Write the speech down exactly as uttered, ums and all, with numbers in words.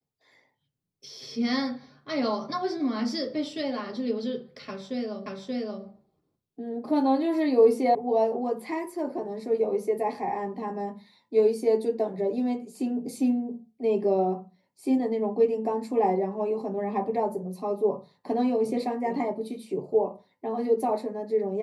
天，哎呦，那为什么还是被税啦？就留着卡税了，卡税了。嗯，可能就是有一些，我我猜测可能说有一些在海岸，他们有一些就等着，因为新新那个新的那种规定刚出来，然后有很多人还不知道怎么操作，可能有一些商家他也不去取货，然后就造成了这种